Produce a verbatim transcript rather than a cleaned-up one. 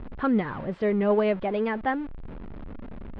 Come now, is there no way of getting at them?